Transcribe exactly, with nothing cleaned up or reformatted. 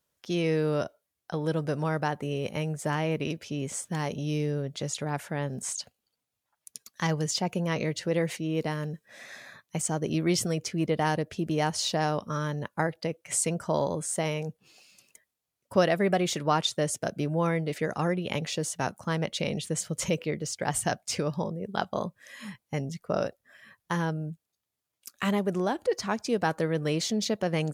you a little bit more about the anxiety piece that you just referenced. I was checking out your Twitter feed and I saw that you recently tweeted out a P B S show on Arctic sinkholes saying, quote, "Everybody should watch this, but be warned, if you're already anxious about climate change, this will take your distress up to a whole new level," end quote. Um, and I would love to talk to you about the relationship of ang-